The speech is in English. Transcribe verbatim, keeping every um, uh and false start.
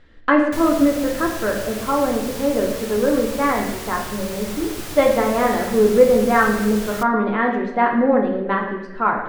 I suppose Mister Cuthbert is hauling potatoes to the lily stand this afternoon, is he? Said Diana, who had ridden down to Mister Harmon Andrews that morning in Matthew's cart.